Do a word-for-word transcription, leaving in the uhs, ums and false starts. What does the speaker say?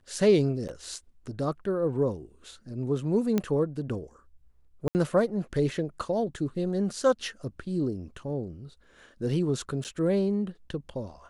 Saying this, the doctor arose and was moving toward the door, when the frightened patient called to him in such appealing tones that he was constrained to pause.